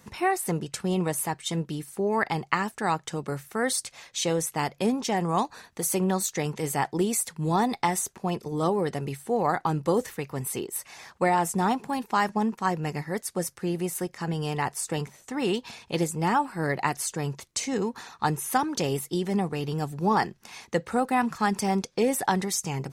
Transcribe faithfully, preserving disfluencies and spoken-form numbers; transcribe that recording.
Comparison between reception before and after October first shows that in general, the signal strength is at least one S point lower than before on both frequencies, whereas nine point five one five megahertz was previously coming in at strength three, it is now heard at strength two, on some days even a rating of one. The program content is understandable